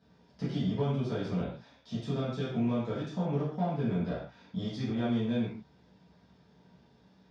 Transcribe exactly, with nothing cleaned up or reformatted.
특히 이번 조사에서는 기초단체 공무원까지 처음으로 포함됐는데 이직 의향이 있는